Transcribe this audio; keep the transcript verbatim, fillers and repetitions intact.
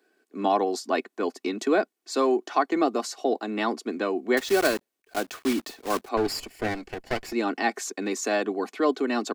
models like built into it. So talking about this whole announcement though, we actually got a, a tweet or a post from Perplexity on X, and they said, we're thrilled to announce our